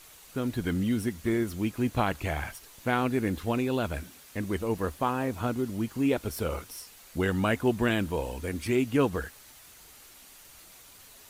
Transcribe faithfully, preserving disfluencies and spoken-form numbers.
Welcome to the Music Biz Weekly Podcast, founded in twenty eleven and with over five hundred weekly episodes, where Michael Brandvold and Jay Gilbert